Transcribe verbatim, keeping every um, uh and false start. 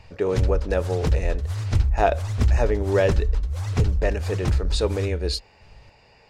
Doing with Neville and ha having read and benefited from so many of his